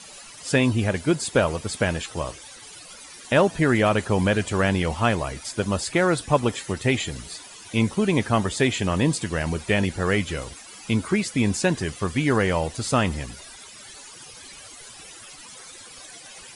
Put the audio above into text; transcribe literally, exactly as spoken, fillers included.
saying he had a good spell at the Spanish club. El Periódico Mediterráneo highlights that Mosquera's public flirtations, including a conversation on Instagram with Dani Parejo, increased the incentive for Villarreal to sign him.